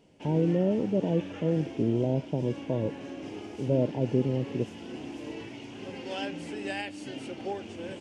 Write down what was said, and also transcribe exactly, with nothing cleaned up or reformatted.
I know that I told you last time we spoke that I didn't want you to... I'm glad to see Ashton supports this.